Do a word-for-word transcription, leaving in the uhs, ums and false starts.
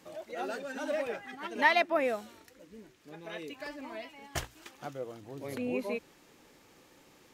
Dale, pollo. La práctica se muestra. Ah, pero con impulso. Sí, sí.